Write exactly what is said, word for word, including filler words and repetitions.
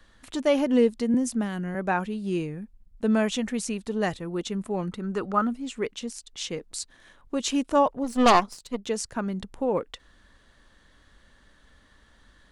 After they had lived in this manner about a year, the merchant received a letter which informed him that one of his richest ships, which he thought was lost, had just come into port.